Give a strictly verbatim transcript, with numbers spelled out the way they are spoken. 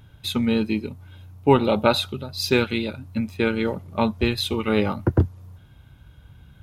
Su medido por la báscula sería inferior al peso real.